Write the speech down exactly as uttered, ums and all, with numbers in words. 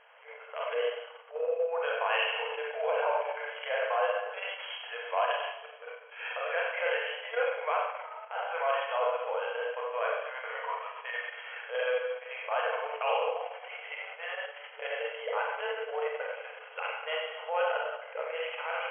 Wo die das Land nennen wollen, also Südamerika.